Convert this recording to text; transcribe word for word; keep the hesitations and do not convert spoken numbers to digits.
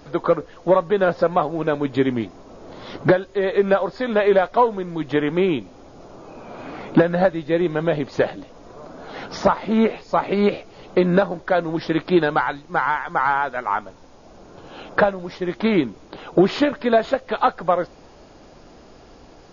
ذكر وربنا سماهم هنا مجرمين. قال إيه إن أرسلنا إلى قوم مجرمين، لأن هذه جريمة ما هي بسهلة. صحيح صحيح إنهم كانوا مشركين مع مع مع هذا العمل، كانوا مشركين، والشرك لا شك أكبر